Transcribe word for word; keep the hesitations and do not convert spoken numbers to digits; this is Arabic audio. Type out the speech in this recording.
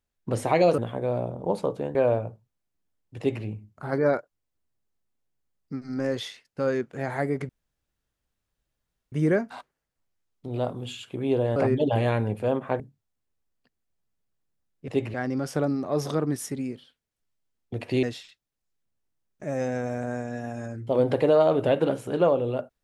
بس حاجه، بس حاجه وسط يعني، حاجة بتجري. حاجة. ماشي طيب، هي حاجة كبيرة. لا مش كبيره يعني، طيب تعملها يعني، فاهم حاجه بتجري يعني مثلا أصغر من السرير. بكتير. ماشي. آه... طب انت كده بقى بتعد الاسئله ولا لا؟